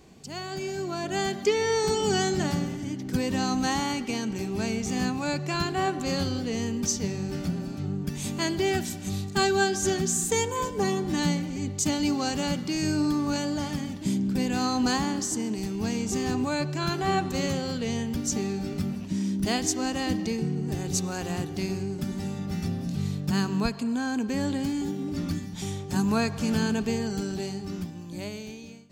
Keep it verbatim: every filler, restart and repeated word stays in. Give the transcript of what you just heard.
Tell you what I'd do, well, I'd quit all my gambling ways and work on a building too. And if I was a sinner man, I'd tell you what I'd do, well, I'd quit all my sinning ways and work on a building too. That's what I'd do, that's what I'd do. I'm working on a building, I'm working on a building.